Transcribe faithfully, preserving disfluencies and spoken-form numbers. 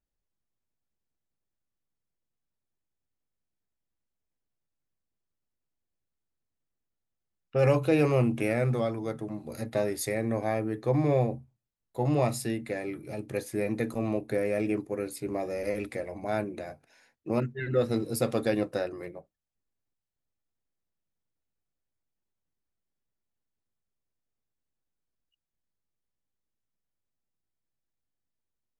Pero que yo no entiendo algo que tú estás diciendo, Javi. ¿Cómo, cómo así que al, al presidente como que hay alguien por encima de él que lo manda? No entiendo ese, ese pequeño término.